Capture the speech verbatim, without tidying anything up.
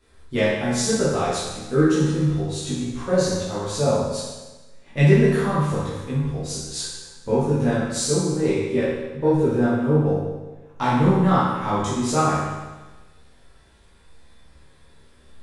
Yet I sympathize with the urgent impulse to be present ourselves. And in the conflict of impulses, both of them so vague, yet both of them noble, I know not how to decide.